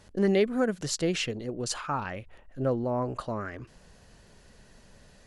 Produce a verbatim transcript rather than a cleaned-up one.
In the neighborhood of the station, it was high and a long climb.